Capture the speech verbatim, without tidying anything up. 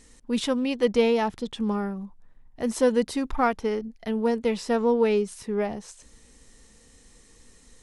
We shall meet the day after tomorrow. And so the two parted, and went their several ways to rest.